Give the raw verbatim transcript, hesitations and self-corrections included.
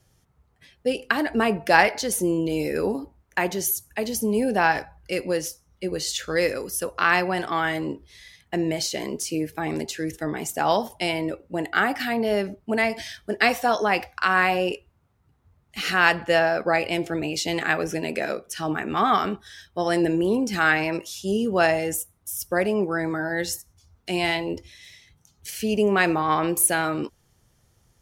But I, my gut just knew. I just I just knew that it was it was true. So I went on a mission to find the truth for myself. And when I kind of when I when I felt like I had the right information, I was going to go tell my mom. Well, in the meantime, he was spreading rumors and feeding my mom some